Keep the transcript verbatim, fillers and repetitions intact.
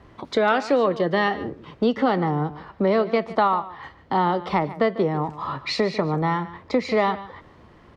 主要是我觉得你可能没有 get 到呃凯子的点是什么呢？就是